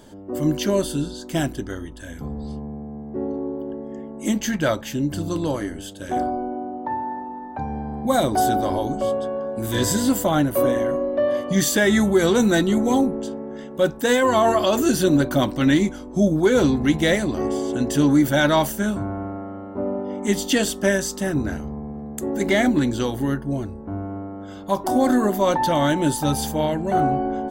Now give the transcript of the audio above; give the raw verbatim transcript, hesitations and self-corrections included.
from Chaucer's Canterbury Tales. Introduction to the Lawyer's Tale. "Well," said the host, "this is a fine affair. You say you will, and then you won't. But there are others in the company who will regale us until we've had our fill. It's just past ten now. The gambling's over at one. A quarter of our time has thus far run